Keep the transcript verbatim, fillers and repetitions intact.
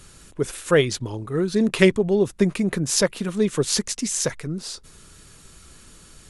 with phrasemongers incapable of thinking consecutively for sixty seconds.